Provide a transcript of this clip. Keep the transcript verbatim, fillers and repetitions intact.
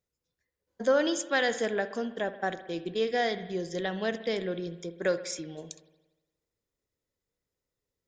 Adonis para ser la contraparte griega del dios de la muerte del Oriente Próximo.